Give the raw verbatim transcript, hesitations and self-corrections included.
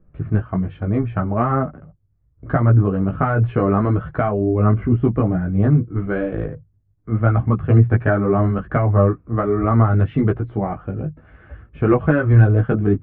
לפני חמש שנים, שאמרה כמה דברים. אחד, שעולם המחקר הוא עולם שהוא סופר מעניין, ו... ואנחנו מתחילים להסתכל על עולם המחקר ועל, ועל עולם האנשים בתצורה אחרת, שלא חייבים ללכת